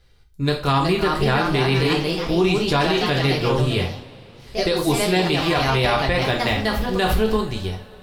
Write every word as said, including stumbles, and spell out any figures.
नकामी दा ख्याल मेरे लेई पूरी चाली कन्नै द्रोही ऐ ते उसलै मिगी अपने आपै कन्नै नफरत होंदी ऐ।